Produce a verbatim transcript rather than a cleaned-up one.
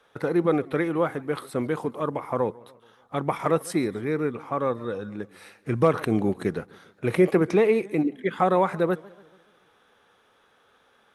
تقريبا الطريق الواحد بياخد كان بياخد اربع حارات، اربع حارات سير غير الحاره ال- ال- الباركنج وكده. لكن انت بتلاقي ان في حاره واحده بس.